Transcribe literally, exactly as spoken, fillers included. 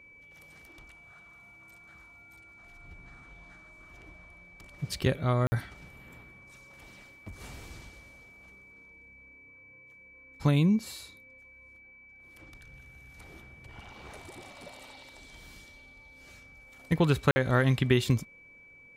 Let's get our planes. I think we'll just play our incubation